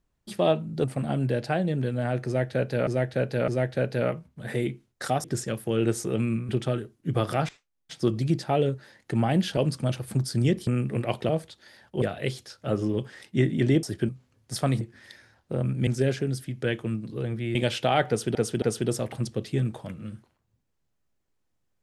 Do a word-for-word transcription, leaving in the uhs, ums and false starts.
Ich war dann von einem der Teilnehmenden, der halt gesagt hat, der gesagt hat, der gesagt hat, der, hey, krass, das ist ja voll, das ähm, total überrascht. So digitale Gemeinschaft, Glaubensgemeinschaft funktioniert und, und auch glaubt. Und ja, echt. Also ihr, ihr lebt, ich bin, das fand ich ähm, ein sehr schönes Feedback und irgendwie mega stark, dass wir, dass wir, dass wir das auch transportieren konnten.